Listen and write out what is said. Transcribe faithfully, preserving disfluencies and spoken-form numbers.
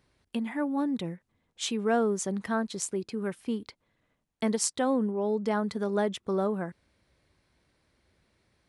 In her wonder, she rose unconsciously to her feet, and a stone rolled down to the ledge below her.